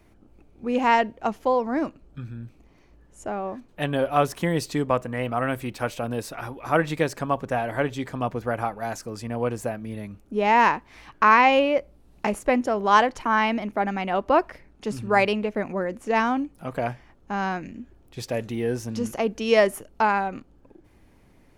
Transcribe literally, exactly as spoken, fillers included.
we had a full room. Mm-hmm. So. And uh, I was curious too about the name. I don't know if you touched on this. How, how did you guys come up with that, or how did you come up with Red Hot Rascals? You know, what is that meaning? Yeah, I I spent a lot of time in front of my notebook, just mm-hmm. writing different words down. Okay. Um. Just ideas and. Just ideas. Um.